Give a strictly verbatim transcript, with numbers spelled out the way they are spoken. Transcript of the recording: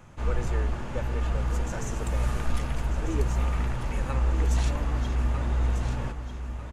What is your definition of success as a band?